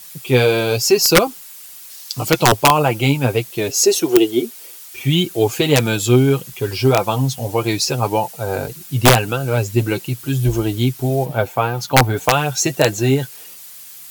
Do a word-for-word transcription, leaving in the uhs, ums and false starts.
Donc, euh, c'est ça. En fait, on part la game avec six ouvriers. Puis, au fil et à mesure que le jeu avance, on va réussir à avoir, euh, idéalement, là, à se débloquer plus d'ouvriers pour euh, faire ce qu'on veut faire, c'est-à-dire